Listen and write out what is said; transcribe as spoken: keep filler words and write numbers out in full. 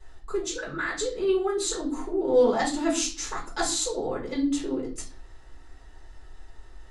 Could you imagine anyone so cruel as to have struck a sword into it?